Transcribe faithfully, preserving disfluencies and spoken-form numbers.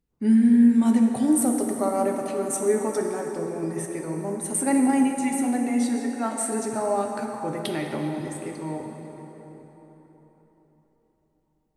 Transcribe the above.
うーん、ま、でもコンサートとかがあれば多分そういうことになると思うんですけど、ま、さすがに毎日そんなに練習じかんする時間は確保できないと思うんですけど。